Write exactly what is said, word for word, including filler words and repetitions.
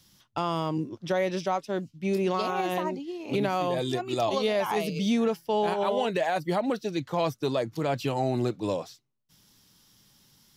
Um, Drea just dropped her beauty line. Yes, I did. You know, that lip gloss. Yes, it's beautiful. I, I wanted to ask you, how much does it cost to like put out your own lip gloss?